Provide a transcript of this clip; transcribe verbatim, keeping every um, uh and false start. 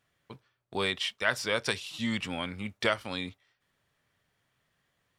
which that's that's a huge one. You definitely